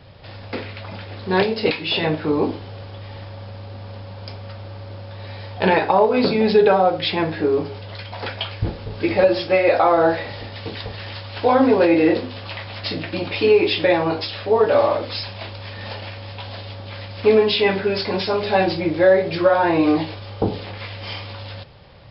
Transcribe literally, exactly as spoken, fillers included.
Now you take your shampoo, and I always use a dog shampoo because they are formulated to be pH balanced for dogs. Human shampoos can sometimes be very drying